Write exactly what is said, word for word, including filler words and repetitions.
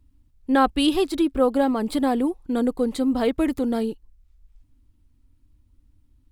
నా PhD programme అంచనాలు నన్ను కొంచెం భయపెడుతున్నాయి.